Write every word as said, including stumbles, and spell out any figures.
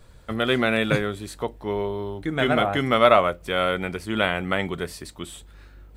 me lõime neile ju siis kokku kümme, kümme, kümme väravat ja nendes ülejäänud mängudes siis, kus